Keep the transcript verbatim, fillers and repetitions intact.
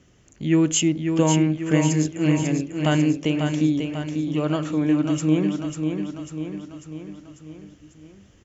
Yeo Chew Tong, Francis Ng, and Tan Teng Kee. You are not familiar with these names?